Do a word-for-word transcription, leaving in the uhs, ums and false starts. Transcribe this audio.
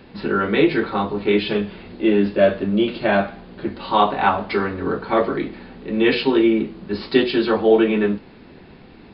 Consider a major complication is that the kneecap could pop out during the recovery. Initially, the stitches are holding it in